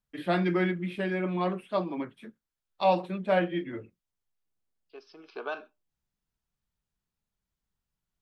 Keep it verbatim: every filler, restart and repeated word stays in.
E sen de böyle bir şeylere maruz kalmamak için altını tercih ediyorsun. Kesinlikle ben